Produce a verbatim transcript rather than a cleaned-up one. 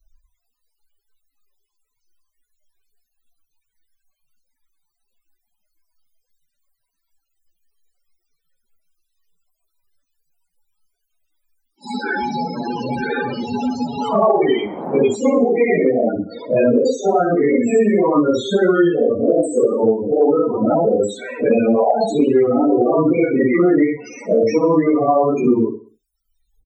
It's so again, and this time we continue on the series of Full Circle of four different methods. And in the last video, number one fifty-three, I showed you how to